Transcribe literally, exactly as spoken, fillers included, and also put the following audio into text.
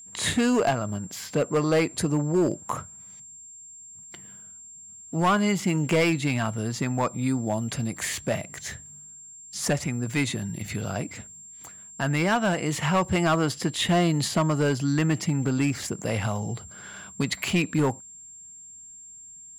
two elements that relate to the walk. One is engaging others in what you want and expect, setting the vision, if you like. And the other is helping others to change some of those limiting beliefs that they hold, which keep your